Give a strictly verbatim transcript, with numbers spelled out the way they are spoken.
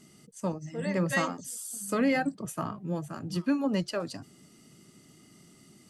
そうね。それでもさ、が一番、うそれやるん、とさ、もうさ、自分も寝ちゃうじゃん。